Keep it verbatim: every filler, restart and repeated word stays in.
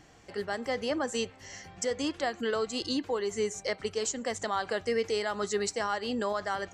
बंद कर दिए। मजीद जदीद टेक्नोलॉजी ई पॉलिसीज एप्लीकेशन का इस्तेमाल करते हुए तेरह मुजरिम इश्तिहारी नौ अदालती